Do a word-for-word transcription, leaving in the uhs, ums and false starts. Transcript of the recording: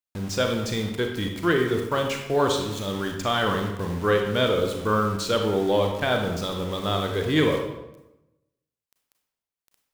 In seventeen fifty-three, the French forces, on retiring from Great Meadows, burned several log cabins on the Monongahela.